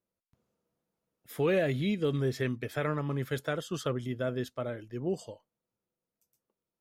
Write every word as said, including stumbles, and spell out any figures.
Fue allí donde se empezaron a manifestar sus habilidades para el dibujo.